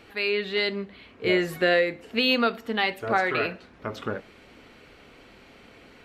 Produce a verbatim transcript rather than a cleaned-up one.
Invasion yes. is the theme of tonight's That's party. Correct. That's correct.